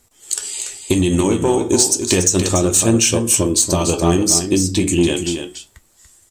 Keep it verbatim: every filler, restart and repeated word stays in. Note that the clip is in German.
In den Neubau ist der zentrale Fanshop von Stade Reims integriert.